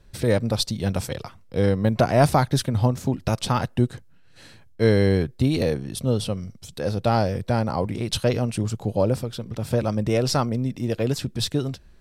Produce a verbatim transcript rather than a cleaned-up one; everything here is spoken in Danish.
flere af dem, der stiger, end der falder. Øh, men der er faktisk en håndfuld, der tager et dyk. Øh, det er sådan noget som, altså der er, der er en Audi A tre og en Toyota Corolla for eksempel, der falder, men det er alle sammen inde i, i det relativt beskedent